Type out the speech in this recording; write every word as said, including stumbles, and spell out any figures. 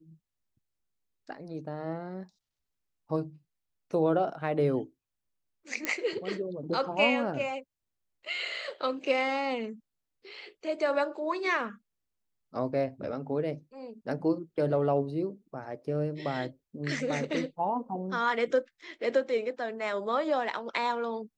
Dạng gì ta? Thôi thua đó, hai đều. Mới vô mình tôi Ok, khó ok, à. ok. Thế chơi ván cuối nha. Ok, vậy bán cuối đi. Ừ. Bán cuối chơi lâu lâu xíu. Bà chơi bà bà chơi khó không? Thôi để tôi để tôi tìm cái từ nào mới vô là ông ao luôn.